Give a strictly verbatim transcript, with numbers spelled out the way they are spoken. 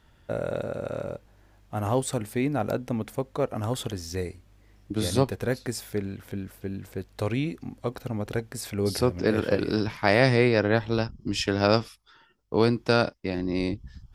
آه انا هوصل فين على قد ما تفكر انا هوصل ازاي. يعني انت بالظبط. تركز في ال في ال في, ال في الطريق اكتر ما تركز في الوجهة بالظبط من ال- الاخر ال- يعني. الحياة هي الرحلة مش الهدف. وانت يعني